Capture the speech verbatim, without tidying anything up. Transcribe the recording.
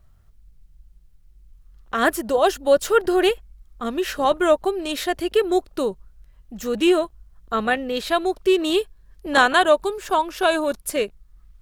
আজ দশ বছর ধরে আমি সবরকম নেশা থেকে মুক্ত, যদিও আমার নেশামুক্তি নিয়ে নানারকম সংশয় হচ্ছে।